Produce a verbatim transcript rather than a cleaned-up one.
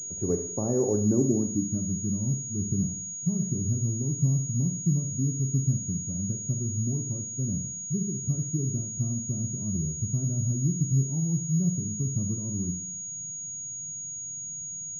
To expire or no warranty coverage at all? Listen up. CarShield has a low-cost month-to-month vehicle protection plan that covers more parts than ever. Visit carshield dot com slash audio to find out how you can pay almost nothing for covered auto repair.